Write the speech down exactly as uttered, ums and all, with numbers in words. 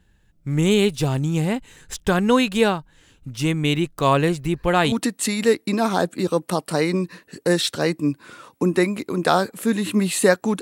में एह् जानियै सटन्न होई गेआ जे मेरी कालज दी पढ़ाई gute Ziele innerhalb ihrer Parteien äh, streiten und denke und da fühle ich mich sehr gut